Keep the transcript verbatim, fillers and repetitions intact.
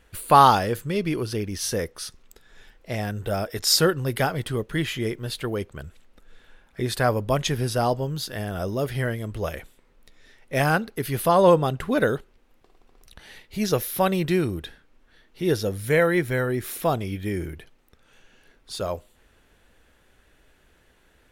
eighty-five, maybe it was eighty-six, and uh, it certainly got me to appreciate Mister Wakeman. I used to have a bunch of his albums, and I love hearing him play. And if you follow him on Twitter, he's a funny dude. He is a very, very funny dude. So...